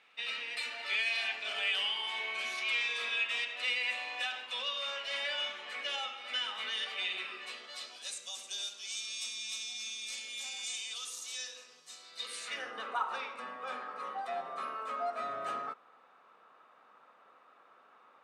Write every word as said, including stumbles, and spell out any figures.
Paris.